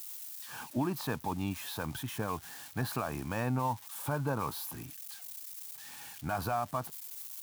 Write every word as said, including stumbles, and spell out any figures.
Ulice, po níž jsem přišel, nesla jméno Federal Street. Na západ